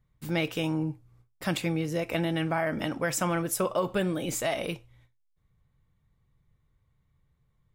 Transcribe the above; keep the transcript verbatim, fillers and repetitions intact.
making country music in an environment where someone would so openly say,